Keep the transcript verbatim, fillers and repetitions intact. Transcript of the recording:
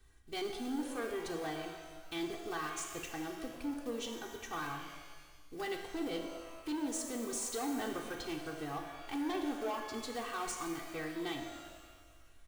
Then came the further delay, and at last the triumphant conclusion of the trial. When acquitted, Phineas Finn was still member for Tankerville and might have walked into the House on that very night.